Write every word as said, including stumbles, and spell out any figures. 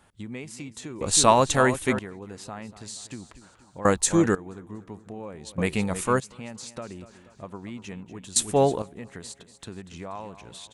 You may see, too, a solitary figure with a scientist's stoop, or a tutor with a group of boys making a first-hand study of a region which is full of interest to the geologist.